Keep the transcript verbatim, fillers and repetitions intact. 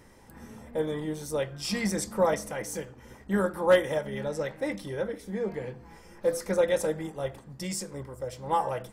And then he was just like, Jesus Christ, Tyson, you're a great heavy. And I was like, thank you, that makes me feel good. It's because I guess I beat, like, decently professional. Not, like,